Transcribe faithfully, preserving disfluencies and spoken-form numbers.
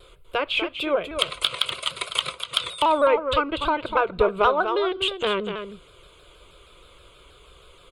That should do it. All right, time to talk about development and